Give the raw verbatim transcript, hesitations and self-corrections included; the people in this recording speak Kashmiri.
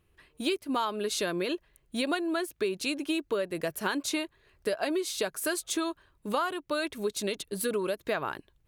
یِتھۍ معاملہٕ شٲمِل یِمن منٛز پیچیدگی پٲدٕ گژھان چھِ تہٕ أمِس شخصَس چھُ وارٕ پٲٹھۍ وٕچھنٕچ ضروٗرت پٮ۪وان۔